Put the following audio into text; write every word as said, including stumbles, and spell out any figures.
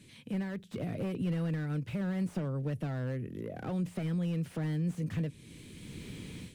in our, uh, you know, in our own parents or with our own family and friends, and kind of